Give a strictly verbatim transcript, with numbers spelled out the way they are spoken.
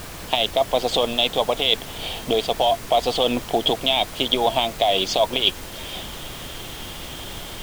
ให้กับประชาชนในทั่วประเทศโดยเฉพาะประชาชนผู้ทุกข์ยากที่อยู่ห่างไกลซอกหลีก